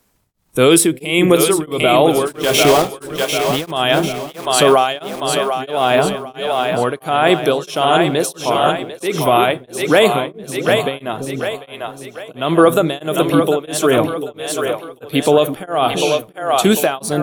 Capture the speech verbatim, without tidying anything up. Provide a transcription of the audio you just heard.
Those who came with Zerubbabel were Jeshua, Nehemiah, Sariah, Mordecai, Bilshan, Mispar, Bigvai, Rehum, and Baanah. The number of the men of the people of Israel, the people of Parash, two thousand